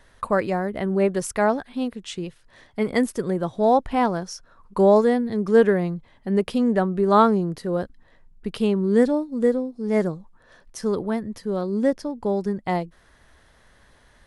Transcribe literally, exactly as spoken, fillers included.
courtyard and waved a scarlet handkerchief, and instantly the whole palace, golden and glittering, and the kingdom belonging to it, became little, little, little, till it went into a little golden egg.